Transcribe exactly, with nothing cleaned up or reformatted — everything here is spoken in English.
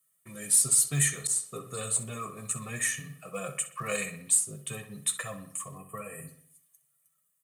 suspicious that there's no information about brains that didn't come from a brain.